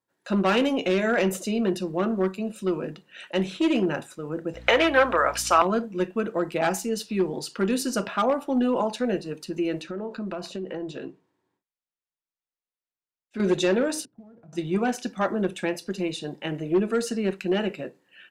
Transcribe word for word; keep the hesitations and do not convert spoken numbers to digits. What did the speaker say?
Combining air and steam into one working fluid and heating that fluid with any number of solid, liquid, or gaseous fuels produces a powerful new alternative to the internal combustion engine. Through the generous support of the U S Department of Transportation and the University of Connecticut,